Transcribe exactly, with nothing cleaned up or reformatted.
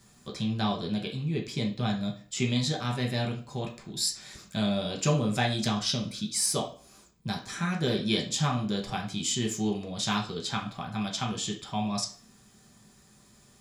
我听到的那个音乐片段呢，曲名是 Ave Verum Corpus， 呃，中文翻译叫圣体颂。那他的演唱的团体是福尔摩沙合唱团，他们唱的是 Thomas